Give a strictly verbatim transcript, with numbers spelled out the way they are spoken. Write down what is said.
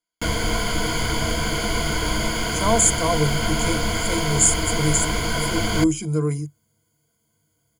Charles Darwin became famous for his evolutionary